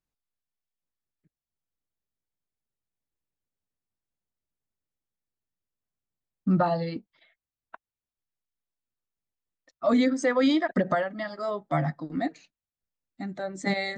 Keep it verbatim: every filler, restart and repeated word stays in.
Vale. Oye, José, voy a ir a prepararme algo para comer. Entonces,